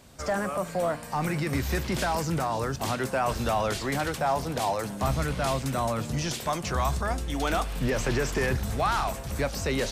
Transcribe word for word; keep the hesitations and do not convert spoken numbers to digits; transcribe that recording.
Done it before. I'm going to give you fifty thousand dollars, one hundred thousand dollars, three hundred thousand dollars, five hundred thousand dollars. You just bumped your offer up? You went up? Yes, I just did. Wow. You have to say yes.